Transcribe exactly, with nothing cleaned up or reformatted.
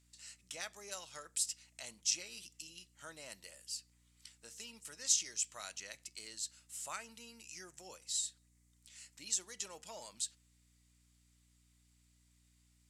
Gabrielle Herbst, and J E Hernandez. The theme for this year's project is Finding Your Voice. These original poems